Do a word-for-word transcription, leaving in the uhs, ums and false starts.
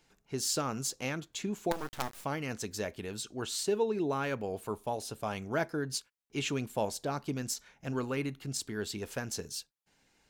His sons and two former top finance executives were civilly liable for falsifying records, issuing false documents, and related conspiracy offenses.